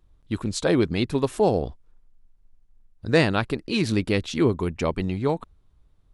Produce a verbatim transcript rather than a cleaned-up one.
You can stay with me till the fall. And then I can easily get you a good job in New York.